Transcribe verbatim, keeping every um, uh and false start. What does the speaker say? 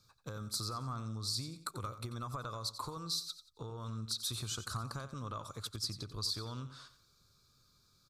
im Zusammenhang Musik oder gehen wir noch weiter raus, Kunst und psychische Krankheiten oder auch explizit Depressionen.